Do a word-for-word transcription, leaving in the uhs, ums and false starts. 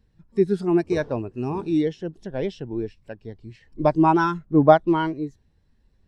Ty tu są jaki atomek, no i jeszcze, czekaj, jeszcze był jeszcze taki jakiś. Batmana, był Batman i